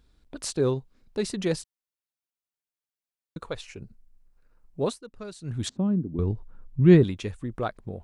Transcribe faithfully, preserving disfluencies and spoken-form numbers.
But still, they suggest the question: was the person who signed the will really Geoffrey Blackmore?